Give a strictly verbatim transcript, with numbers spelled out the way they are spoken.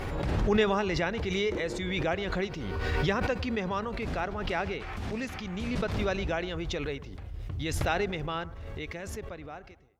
उन्हें वहां ले जाने के लिए एसयूवी गाड़ियां खड़ी थीं। यहां तक कि मेहमानों के कारवां के आगे पुलिस की नीली बत्ती वाली गाड़ियां भी चल रही थी। ये सारे मेहमान एक ऐसे परिवार के थे